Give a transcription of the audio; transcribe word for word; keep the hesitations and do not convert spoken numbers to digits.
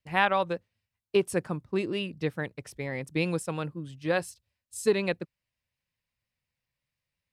had all the, it's a completely different experience being with someone who's just sitting at the